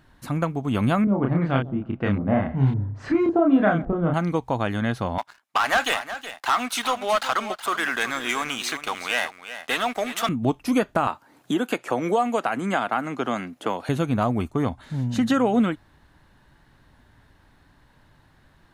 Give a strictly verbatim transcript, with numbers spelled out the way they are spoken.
상당 부분 영향력을 행사할 수 있기 때문에 음. 승선이라는 표현을 한 것과 관련해서 만약에 당 지도부와 다른 목소리를 내는 의원이 있을 경우에 내년 공천 못 주겠다 이렇게 경고한 것 아니냐라는 그런 저 해석이 나오고 있고요. 음. 실제로 오늘